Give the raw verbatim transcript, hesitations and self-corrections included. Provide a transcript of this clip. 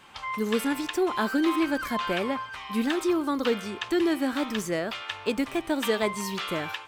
Nous vous invitons à renouveler votre appel du lundi au vendredi de neuf heures à douze heures et de quatorze heures à dix-huit heures.